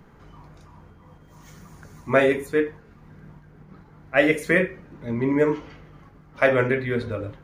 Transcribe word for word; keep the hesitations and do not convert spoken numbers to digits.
My expect I expect a minimum five hundred U S dollar.